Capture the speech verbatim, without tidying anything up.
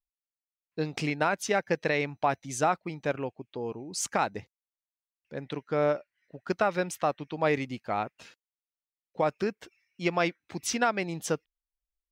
înclinația către a empatiza cu interlocutorul scade. Pentru că cu cât avem statutul mai ridicat, cu atât e mai puțin amenințător